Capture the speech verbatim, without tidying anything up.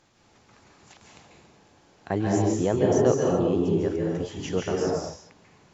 алиса с яндекса умнее тебя в тысячу раз